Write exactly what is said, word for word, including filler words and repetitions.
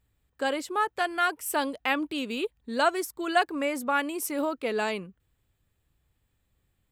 करिश्मा तन्नाक सङ्ग MTV love स्कूलक मेजबानी सेहो कयलनि।